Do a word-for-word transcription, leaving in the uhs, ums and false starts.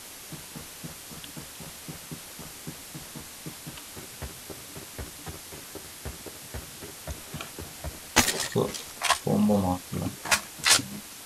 Bomba mı attı lan?